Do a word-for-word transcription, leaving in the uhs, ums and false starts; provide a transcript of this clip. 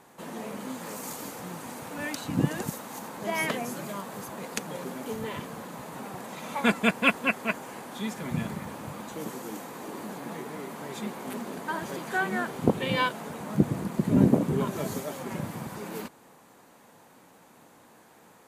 Where is she now? There. That's the darkest bit in there. She's coming down again. Oh, she's going up. Going up.